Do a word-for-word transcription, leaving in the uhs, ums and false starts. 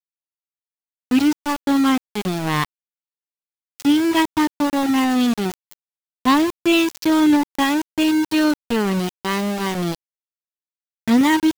ふるさと祭りは、新型コロナウイルス感染症の感染状況に鑑み、花火